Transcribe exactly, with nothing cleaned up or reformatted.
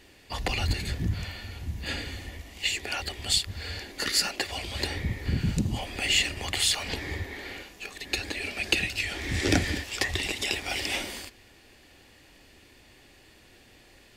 Apaladık. Hiçbir adımımız kırk santim olmadı. on beş yirmi otuz santim. Çok dikkatli yürümek gerekiyor. Çok tehlikeli bölge.